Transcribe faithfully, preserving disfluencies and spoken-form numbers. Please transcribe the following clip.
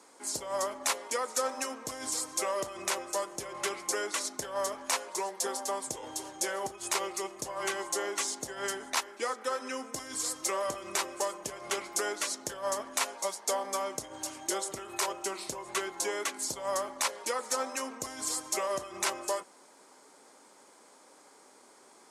Я гоню быстро, не подъедешь близко. Громкость на сто, не услышат твои виски. Я гоню быстро, не подъедешь близко. Останови, если хочешь убедиться. Я гоню быстро, не подъедешь.